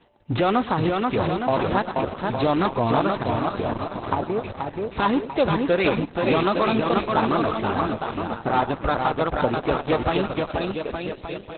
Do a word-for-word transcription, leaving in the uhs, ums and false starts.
जनसाहित्य अर्थात जनगण साहित्य भितर जनगण स्थान राजप्रासादर परिचर्या